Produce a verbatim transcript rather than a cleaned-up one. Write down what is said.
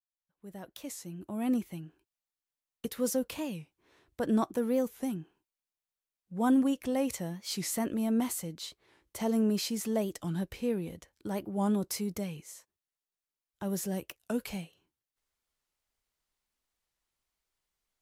without kissing or anything. It was okay, but not the real thing. One week later, she sent me a message telling me she's late on her period, like one or two days. I was like, okay.